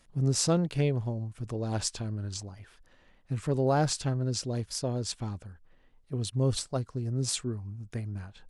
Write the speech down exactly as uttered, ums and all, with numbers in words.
When the son came home for the last time in his life, and for the last time in his life saw his father, it was most likely in this room that they met.